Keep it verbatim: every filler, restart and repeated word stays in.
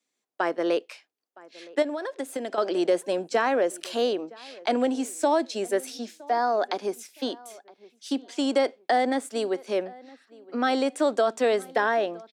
by the lake. Then one of the synagogue leaders named Jairus came, and when he saw Jesus, he fell at his feet. He pleaded earnestly with him, "My little daughter is dying.